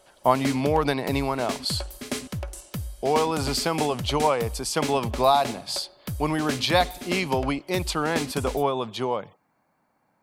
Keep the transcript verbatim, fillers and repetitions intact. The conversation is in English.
on you more than anyone else. Oil is a symbol of joy. It's a symbol of gladness. When we reject evil, we enter into the oil of joy.